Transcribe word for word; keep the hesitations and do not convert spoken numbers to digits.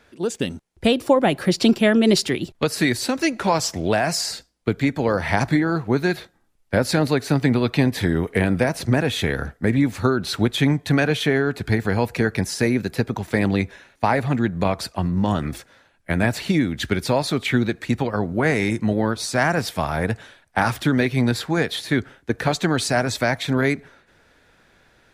Listing. Paid for by Christian Care Ministry. Let's see, if something costs less, but people are happier with it, that sounds like something to look into, and that's Medi-Share. Maybe you've heard switching to Medi-Share to pay for healthcare can save the typical family five hundred bucks a month, and that's huge. But it's also true that people are way more satisfied after making the switch, too. The customer satisfaction rate